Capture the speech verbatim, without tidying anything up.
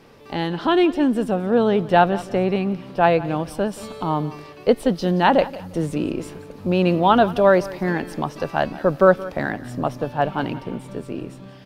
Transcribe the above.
And Huntington's is a really devastating diagnosis. Um, it's a genetic disease, meaning one of Dory's parents must have had, her birth parents must have had Huntington's disease.